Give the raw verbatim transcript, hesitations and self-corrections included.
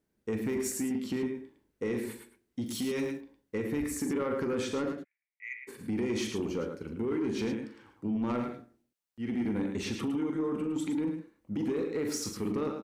f eksi iki, f ikiye, f eksi bir arkadaşlar f bire eşit olacaktır. Böylece bunlar birbirine eşit oluyor gördüğünüz gibi. Bir de f sıfırda